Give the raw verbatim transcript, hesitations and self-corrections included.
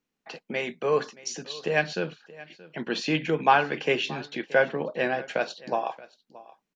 may both substantive and procedural modifications to federal antitrust law.